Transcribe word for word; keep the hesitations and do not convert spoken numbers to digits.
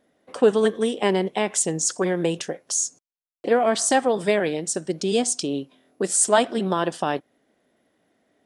equivalently and an x-and-square matrix. There are several variants of the D S T with slightly modified